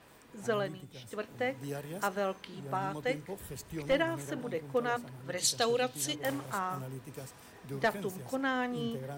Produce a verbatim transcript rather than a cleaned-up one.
Zelený čtvrtek a Velký pátek, která se bude konat v restauraci M A. Datum konání